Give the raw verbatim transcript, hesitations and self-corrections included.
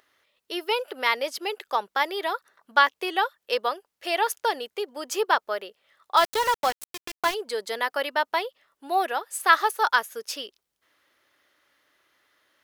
Event management କମ୍ପାନୀର ବାତିଲ ଏବଂ ଫେରସ୍ତ ନୀତି ବୁଝିବା ପରେ, ଅଜଣା ପରିସ୍ଥିତି ପାଇଁ ଯୋଜନା କରିବା ପାଇଁ ମୋର ସାହସ ଆସୁଛି।